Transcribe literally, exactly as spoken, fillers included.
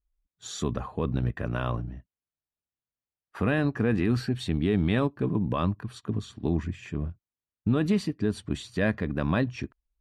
с судоходными каналами. Фрэнк родился в семье мелкого банковского служащего. Но десять лет спустя, когда мальчик